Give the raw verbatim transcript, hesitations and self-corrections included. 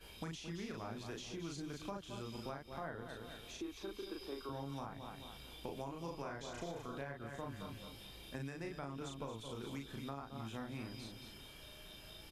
When she realized that she was in the clutches of the black pirates, she attempted to take her own life, but one of the blacks tore her dagger from her, and then they bound us both so that we could not use our hands.